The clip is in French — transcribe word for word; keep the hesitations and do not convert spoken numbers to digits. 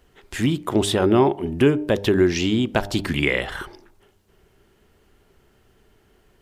puis concernant deux pathologies particulières.